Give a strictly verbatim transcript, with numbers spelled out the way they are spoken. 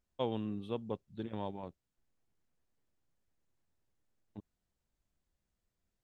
ونظبط الدنيا مع بعض.